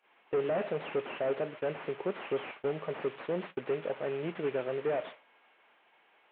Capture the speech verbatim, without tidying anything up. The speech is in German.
Der Leistungsschutzschalter begrenzt den Kurzschlussstrom konstruktionsbedingt auf einen niedrigeren Wert.